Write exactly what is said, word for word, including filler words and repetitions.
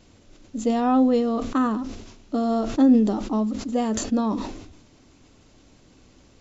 There will are a end of that now.